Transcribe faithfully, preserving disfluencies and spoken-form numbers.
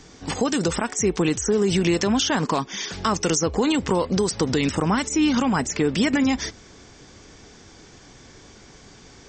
Входив до фракції політсили Юлії Тимошенко, автор законів про доступ до інформації, громадські об'єднання